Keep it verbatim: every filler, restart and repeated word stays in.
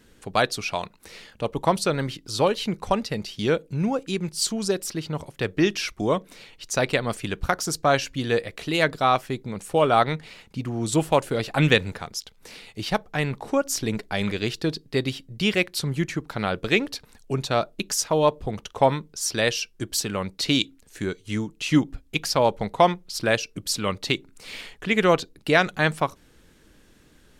vorbeizuschauen. Dort bekommst du dann nämlich solchen Content hier nur eben zusätzlich noch auf der Bildspur. Ich zeige ja immer viele Praxisbeispiele, Erklärgrafiken und Vorlagen, die du sofort für euch anwenden kannst. Ich habe einen Kurzlink eingerichtet, der dich direkt zum YouTube-Kanal bringt unter xhauer punkt com slash yt. für YouTube. xhauer punkt com slash yt. Klicke dort gern einfach